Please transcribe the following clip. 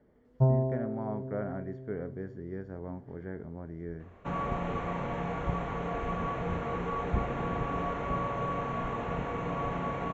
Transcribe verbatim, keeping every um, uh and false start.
Significant amount of plants are displayed at base the years of one project about the year.